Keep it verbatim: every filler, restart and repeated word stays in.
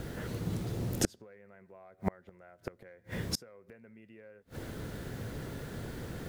Display inline block, margin left, okay. So then the media